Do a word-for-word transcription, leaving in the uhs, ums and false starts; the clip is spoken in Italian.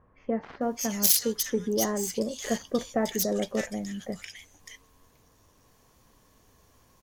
Si associano a ciuffi di alghe trasportati dalla corrente.